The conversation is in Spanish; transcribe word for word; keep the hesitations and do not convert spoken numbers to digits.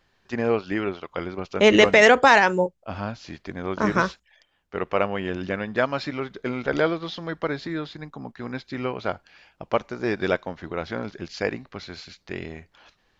Tiene dos libros, lo cual es bastante El de irónico. Pedro Páramo. Ajá, sí, tiene dos Ajá. libros, pero Páramo y El Llano en Llamas, y los, en realidad los dos son muy parecidos, tienen como que un estilo, o sea, aparte de, de la configuración, el, el setting, pues es este,